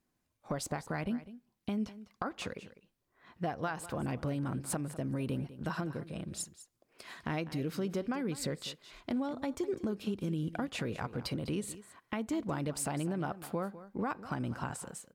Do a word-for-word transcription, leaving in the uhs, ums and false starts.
horseback riding, and archery. That last one I blame on some of them reading The Hunger Games. I dutifully did my research, and while I didn't locate any archery opportunities, I did wind up signing them up for rock climbing classes.